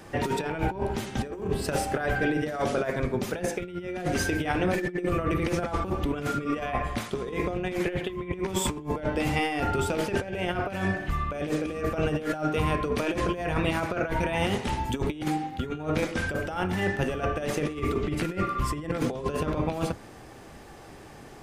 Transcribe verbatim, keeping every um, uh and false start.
तो चैनल को जरूर सब्सक्राइब कर लीजिएगा और बेल आइकन को प्रेस कर लीजिएगा, जिससे कि आने वाली वीडियो का नोटिफिकेशन आपको तुरंत मिल जाए। तो एक और नई इंटरेस्टिंग वीडियो को शुरू करते हैं। तो सबसे पहले यहाँ पर हम पहले प्लेयर पर नजर डालते हैं। तो पहले प्लेयर हम यहाँ पर रख रहे हैं जो कि युवा के कप्तान हैं फजल अख्तर। चलिए, तो पिछले सीजन में बहुत अच्छा परफॉर्मेंस